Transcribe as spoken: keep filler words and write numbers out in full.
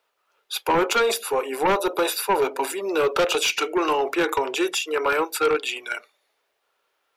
Społeczeństwo i władze państwowe powinny otaczać szczególną opieką dzieci nie mające rodziny